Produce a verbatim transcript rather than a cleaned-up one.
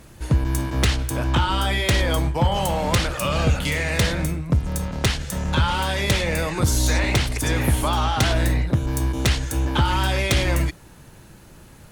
I am born again. I am sanctified.